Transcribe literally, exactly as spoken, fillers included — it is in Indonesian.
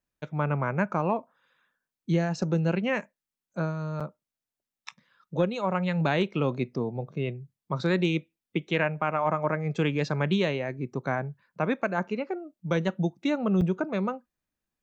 Ya kemana-mana kalau, ya sebenarnya, eee, "Gua nih orang yang baik loh," gitu mungkin. Maksudnya di pikiran para orang-orang yang curiga sama dia ya gitu kan. Tapi pada akhirnya kan banyak bukti yang menunjukkan memang